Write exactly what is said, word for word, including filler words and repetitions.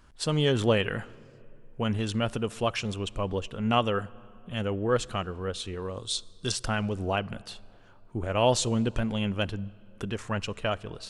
Some years later, when his method of fluxions was published, another and a worse controversy arose, this time with Leibniz, who had also independently invented the differential calculus.